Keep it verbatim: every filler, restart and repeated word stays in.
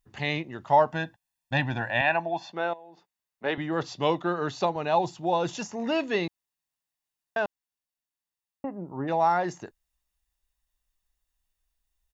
paint, your carpet. Maybe they're animal smells. Maybe you're a smoker or someone else was. Just living. I didn't realize that